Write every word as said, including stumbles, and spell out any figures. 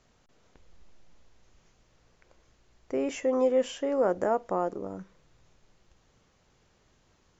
ты еще не решила да падла